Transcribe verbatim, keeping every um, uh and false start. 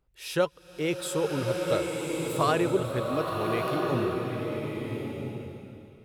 شق ایک سو انہتر فارغ الخدمت ہونے کی عمر